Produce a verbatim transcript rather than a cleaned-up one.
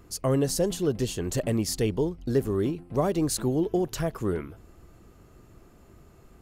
are an essential addition to any stable, livery, riding school or tack room.